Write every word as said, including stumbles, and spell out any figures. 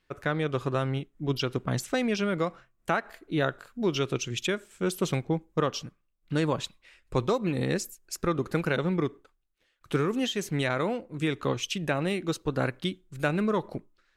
wydatkami, a dochodami budżetu państwa i mierzymy go tak jak budżet oczywiście w stosunku rocznym. No i właśnie, podobnie jest z produktem krajowym brutto, który również jest miarą wielkości danej gospodarki w danym roku.